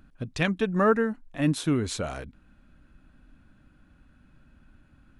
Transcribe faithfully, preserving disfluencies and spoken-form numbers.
attempted murder, and suicide.